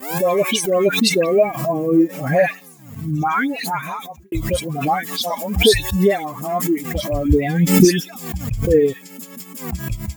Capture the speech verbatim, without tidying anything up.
hvor jeg fik, hvor jeg fik dollar og, og have mange aha-oplevelser undervejs, og omsætte de her aha-oplevelser og læring til øh,